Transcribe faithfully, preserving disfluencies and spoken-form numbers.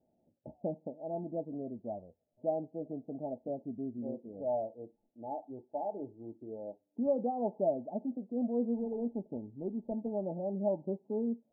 And I'm the designated driver. John's drinking some kind of fancy boozy root beer. Uh, it's not your father's root beer. Hugh O'Donnell says, I think the Game Boys are really interesting. Maybe something on the handheld history